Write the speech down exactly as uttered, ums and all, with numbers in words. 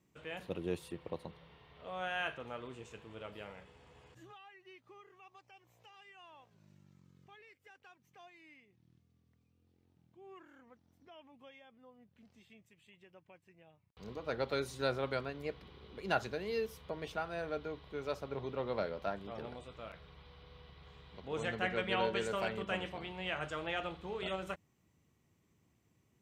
czterdzieści procent. Oe, to na luzie się tu wyrabiamy. Zwolnij, kurwa, bo tam stoją! Policja tam stoi! Kurwa, znowu go jebną i pięć tysięcy przyjdzie do płacenia. No do tego to jest źle zrobione, nie... Inaczej, to nie jest pomyślane według zasad ruchu drogowego, tak? I no, no może tak. Bo, bo już jak tak by miało być, to one tutaj nie powinny jechać, a one jadą tu i one za...